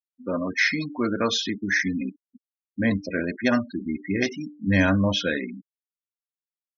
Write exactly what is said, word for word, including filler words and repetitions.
Dano cinque grossi cuscinetti, mentre le piante dei piedi ne hanno sei.